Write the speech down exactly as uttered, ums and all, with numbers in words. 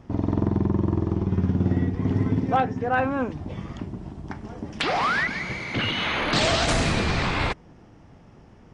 Max, can I move?